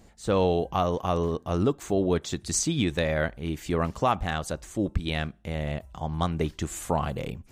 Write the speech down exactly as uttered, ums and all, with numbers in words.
So I'll I'll, I'll look forward to, to see you there if you're on Clubhouse at four p.m. Uh, on Monday to Friday.